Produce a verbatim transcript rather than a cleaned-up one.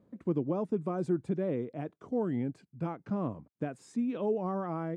With a wealth advisor today at corient dot com. That's C O R I